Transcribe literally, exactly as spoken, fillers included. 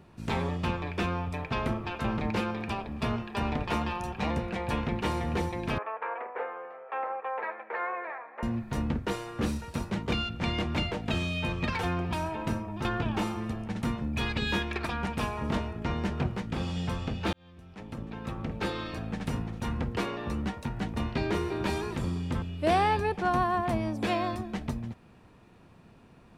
Everybody's been